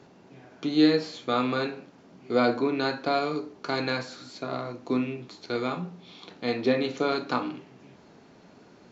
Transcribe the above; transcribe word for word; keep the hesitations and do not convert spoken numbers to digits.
P S Raman Ragunathar Kanagasuntheram and Jennifer Tham